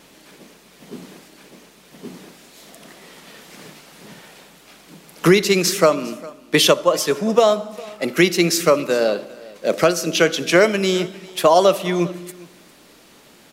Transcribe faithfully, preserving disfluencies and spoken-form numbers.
Greetings from Bishop Bosse Huber, and greetings from the uh, Protestant Church in Germany to all of you.